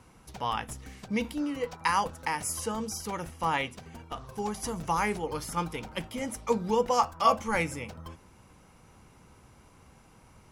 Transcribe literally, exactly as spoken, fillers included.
spots, making it out as some sort of fight uh, for survival or something against a robot uprising.